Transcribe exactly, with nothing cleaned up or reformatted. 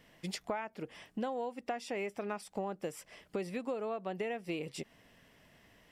vinte e quatro, não houve taxa extra nas contas, pois vigorou a bandeira verde.